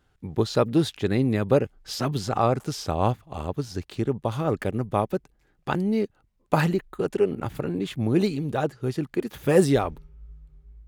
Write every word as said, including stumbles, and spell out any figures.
بہٕ سپدُس چنیی نیبر سبزار تہٕ صاف آبہٕ ذخیرٕ بحال کرنہٕ باپتھ پننہ پہلہِ خٲطرٕ نفرن نش مٲلی امداد حٲصل کٔرتھ فیضیاب۔